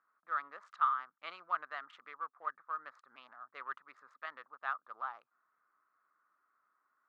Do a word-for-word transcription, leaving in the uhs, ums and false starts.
During this time, any one of them should be reported for a misdemeanor. They were to be suspended without delay.